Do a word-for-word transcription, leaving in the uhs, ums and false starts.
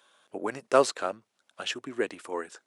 But when it does come, I shall be ready for it.